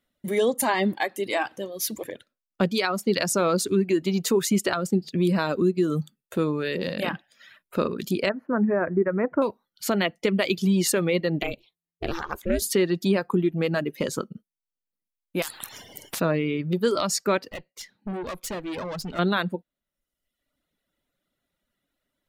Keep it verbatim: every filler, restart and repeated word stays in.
real-time-agtigt. Ja, det har været super fedt. Og de afsnit er så også udgivet. Det er de to sidste afsnit, vi har udgivet på, øh, ja. på de apps, man hører, lytter med på. Sådan at dem, der ikke lige så med den dag, eller har haft lyst til det, de har kunnet lytte med, når det passede den. Ja. Så øh, vi ved også godt, at nu optager vi over sådan en online program.